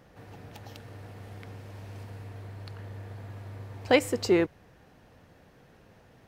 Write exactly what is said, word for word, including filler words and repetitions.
Place the tube